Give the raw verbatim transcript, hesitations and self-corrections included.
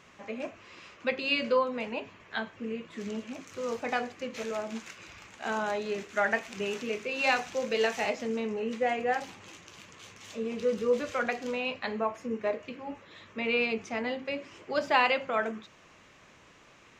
आते हैं, बट ये दो मैंने आपके लिए चुनी है। तो फटाफट से चलो हम आ, ये प्रोडक्ट देख लेते हैं। ये आपको बेला फैशन में मिल जाएगा। ये जो जो भी प्रोडक्ट मैं अनबॉक्सिंग करती हूँ मेरे चैनल पे, वो सारे प्रोडक्ट